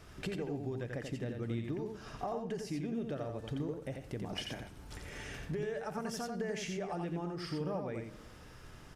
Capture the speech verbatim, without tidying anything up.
کې د اوبو د کچې د لوړېدو او د سیلونو د راوتلو احتمال شته. د افغانستان د شیعه عالمانو شورا وایي